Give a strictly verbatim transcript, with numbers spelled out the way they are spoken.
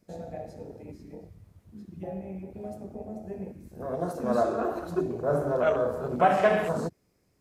θα να κάνεις ερωτήσεις. Πιάνει, είμαστε ακόμα, δεν είναι. Να είστε καλά. Υπάρχει κάτι που θα